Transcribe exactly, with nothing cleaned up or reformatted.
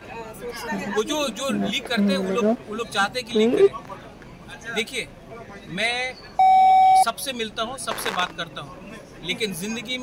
वो जो जो लीक करते हैं वो लोग वो लोग चाहते हैं कि लीक करें। देखिए, मैं सबसे मिलता हूँ, सबसे बात करता हूँ, लेकिन जिंदगी में